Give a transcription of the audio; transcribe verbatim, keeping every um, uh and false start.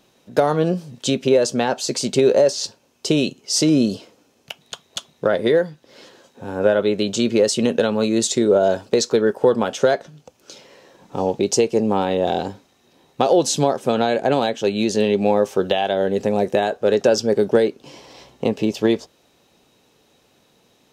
Garmin G P S Map sixty-two S T C right here. Uh, that'll be the G P S unit that I'm going to use to uh, basically record my trek. I will be taking my uh, my old smartphone. I, I don't actually use it anymore for data or anything like that, but it does make a great M P three.